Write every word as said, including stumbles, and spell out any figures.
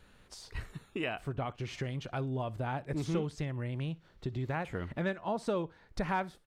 yeah. for Doctor Strange. I love that. It's mm-hmm. so Sam Raimi to do that. True. And then also to have